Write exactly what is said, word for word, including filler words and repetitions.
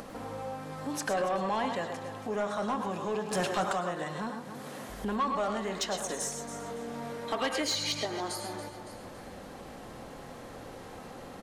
Ոնց կարող է մայրդ ուրախանա, որ հորը ձերբակալել են, հա? Նման բաներ էլ չասես։ Հա, բայց ես ճիշտ եմ ասում։